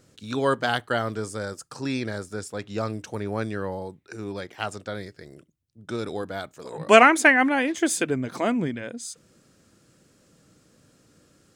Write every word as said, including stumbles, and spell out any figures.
your background is as clean as this like young twenty-one year old who like hasn't done anything good or bad for the world. But I'm saying I'm not interested in the cleanliness.